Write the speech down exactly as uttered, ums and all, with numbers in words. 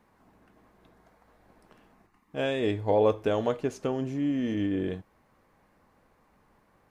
É, e rola até uma questão de